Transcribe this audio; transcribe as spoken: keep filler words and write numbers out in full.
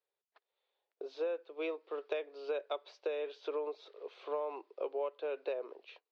That will protect the upstairs rooms from water damage.